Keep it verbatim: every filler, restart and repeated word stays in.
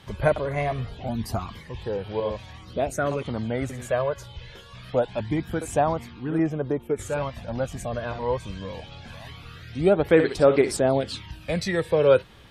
the pepper ham on top. Okay, well, that sounds like an amazing sandwich, but a Bigfoot sandwich really isn't a Bigfoot sandwich unless it's on an Amoroso's roll. Do you have a favorite tailgate sandwich? Enter your photo at